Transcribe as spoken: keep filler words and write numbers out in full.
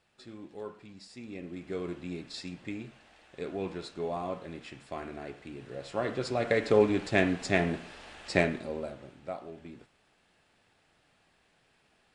to or P C and we go to D H C P, it will just go out and it should find an I P address, right? Just like I told you, ten, ten, ten, eleven. That will be the